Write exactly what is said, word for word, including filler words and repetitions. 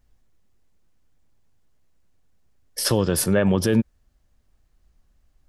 そうですね。もう全